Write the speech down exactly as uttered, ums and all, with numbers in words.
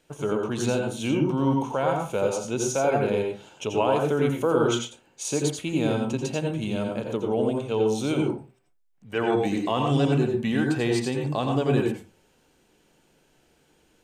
Arthur presents ZooBrew Craft Fest this Saturday, July thirty-first, six p m to ten p m at the Rolling Hills Zoo. There will be unlimited beer tasting, unlimited